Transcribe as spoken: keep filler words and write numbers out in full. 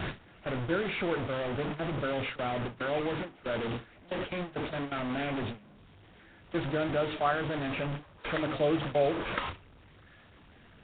had a very short barrel, didn't have a barrel shroud, the barrel wasn't threaded, and it came with a ten round magazine. This gun does fire, as I mentioned, from a closed bolt.